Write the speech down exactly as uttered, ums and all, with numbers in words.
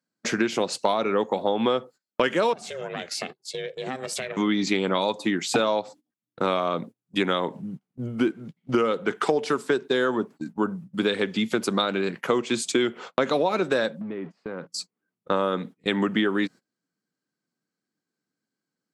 traditional spot at Oklahoma. Like L S U makes sense. You, you have the state of Louisiana all to yourself. Um, you know, the the the culture fit there with where they have defensive minded coaches too. Like a lot of that made sense, um, and would be a reason.